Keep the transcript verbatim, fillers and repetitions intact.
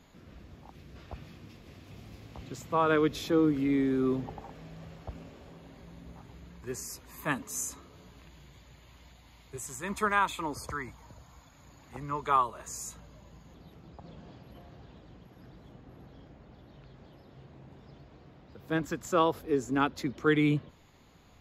Just thought I would show you this fence. This is International Street in Nogales. The fence itself is not too pretty.